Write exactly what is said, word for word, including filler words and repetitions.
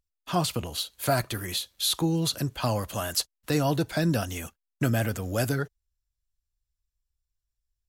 Hospitals, factories, schools, and power plants, they all depend on you. No matter the weather,